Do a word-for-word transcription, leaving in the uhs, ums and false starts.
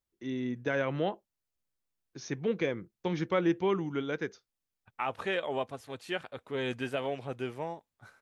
et derrière moi, c'est bon quand même. Tant que j'ai pas l'épaule ou le- la tête. Après, on va pas se mentir, quand les deux avant-bras devant.